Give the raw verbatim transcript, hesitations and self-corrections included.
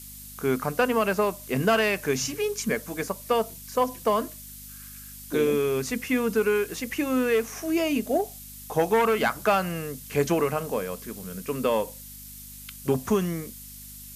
그 간단히 말해서 옛날에 그 십이 인치 맥북에 썼던, 썼던 그 네. 씨피유들을 씨피유의 후예이고 그거를 약간 개조를 한 거예요. 어떻게 보면은 좀 더 높은